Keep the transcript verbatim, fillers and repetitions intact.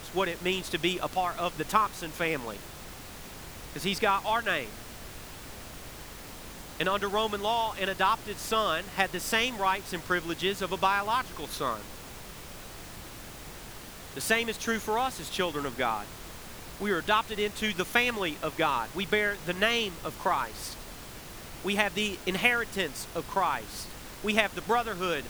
what it means to be a part of the Thompson family, because he's got our name. And under Roman law, an adopted son had the same rights and privileges of a biological son. The same is true for us as children of God. We are adopted into the family of God. We bear the name of Christ. We have the inheritance of Christ. We have the brotherhood